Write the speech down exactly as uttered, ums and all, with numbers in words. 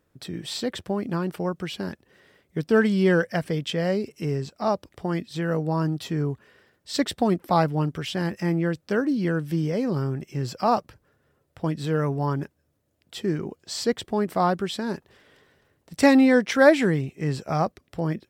to six point nine four percent. Your thirty-year F H A is up zero point zero one to six point five one percent, and your thirty-year V A loan is up zero point zero one to six point five percent. The ten-year Treasury is up zero point